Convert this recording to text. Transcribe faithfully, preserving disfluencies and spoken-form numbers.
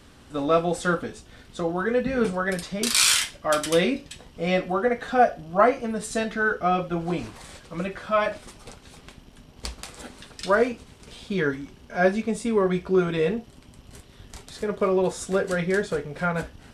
the level surface. So what we're going to do is we're going to take our blade and we're going to cut right in the center of the wing. I'm going to cut right here. As you can see where we glued in, I'm just going to put a little slit right here so I can kind of